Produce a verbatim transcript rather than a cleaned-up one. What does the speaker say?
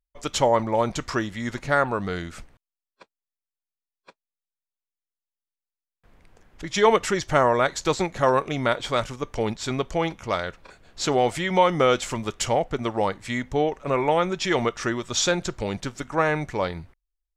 the timeline to preview the camera move. The geometry's parallax doesn't currently match that of the points in the point cloud, so I'll view my merge from the top in the right viewport and align the geometry with the center point of the ground plane.